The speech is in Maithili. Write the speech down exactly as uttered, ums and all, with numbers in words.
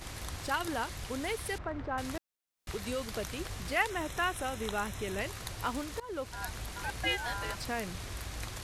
चावला उन्नैस सए पञ्चानबे मे उद्योगपति जय मेहतासँ विवाह कयलनि आ हुनका लोकनिक छनि।